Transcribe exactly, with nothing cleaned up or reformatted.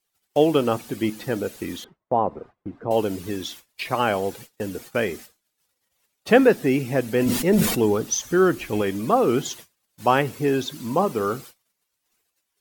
old enough to be Timothy's father. He called him his child in the faith. Timothy had been influenced spiritually most by his mother,